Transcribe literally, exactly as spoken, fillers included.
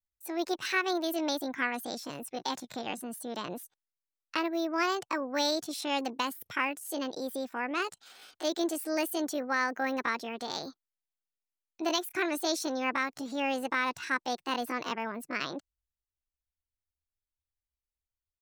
So we keep having these amazing conversations with educators and students. And we wanted a way to share the best parts in an easy format that you can just listen to while going about your day. The next conversation you're about to hear is about a topic that is on everyone's mind.